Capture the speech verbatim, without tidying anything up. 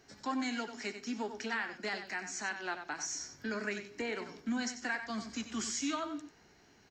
con el objetivo claro de alcanzar la paz. Lo reitero, nuestra Constitución